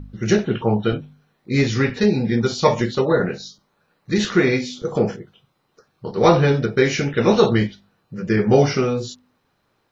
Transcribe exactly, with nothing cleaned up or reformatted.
projected content is retained in the subject's awareness. This creates a conflict. On the one hand, the patient cannot admit that the emotions